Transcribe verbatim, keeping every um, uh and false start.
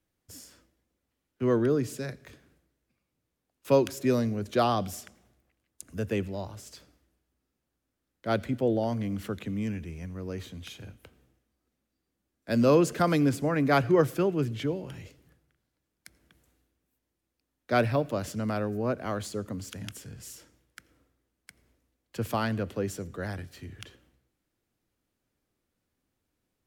who are really sick, folks dealing with jobs that they've lost. God, people longing for community and relationship. And those coming this morning, God, who are filled with joy. God, help us, no matter what our circumstances, to find a place of gratitude.